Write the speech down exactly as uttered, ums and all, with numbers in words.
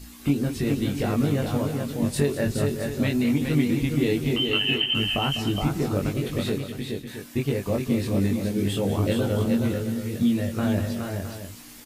gener til at blive gammel, jeg tror. Jeg selv, altså, mændene i min familie, de bliver ikke, min fars side, de bliver godt nok ikke specielt. Det kan jeg godt blive sådan lidt nervøs over allerede i en alder af